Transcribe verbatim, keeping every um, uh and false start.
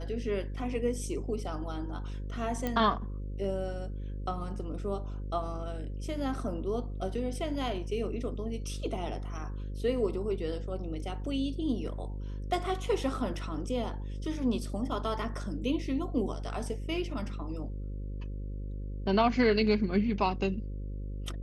就是它是跟洗护相关的。它现在、嗯、呃嗯怎么说呃现在很多呃就是现在已经有一种东西替代了它，所以我就会觉得说你们家不一定有，但它确实很常见，就是你从小到大肯定是用过的，而且非常常用。难道是那个什么浴霸灯？